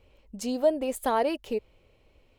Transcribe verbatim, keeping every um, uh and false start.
ਜੀਵਨ ਦੇ ਸਾਰੇ ਖੇਤਰਾਂ